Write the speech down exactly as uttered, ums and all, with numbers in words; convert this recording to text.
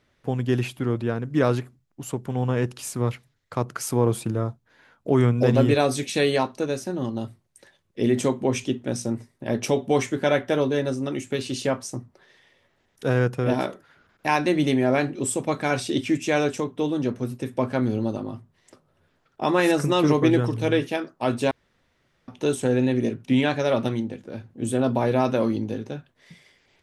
onu geliştiriyordu yani. Birazcık Usopp'un ona etkisi var. Katkısı var o silaha. O yönden O da iyi. birazcık şey yaptı desene ona. Eli çok boş gitmesin. Yani çok boş bir karakter oluyor, en azından üç beş iş yapsın. Evet, evet. Ya, ya ne bileyim ya, ben Usopp'a karşı iki üç yerde çok dolunca pozitif bakamıyorum adama. Ama en Sıkıntı azından yok Robin'i hocam ya. kurtarırken acayip yaptığı söylenebilir. Dünya kadar adam indirdi. Üzerine bayrağı da o indirdi.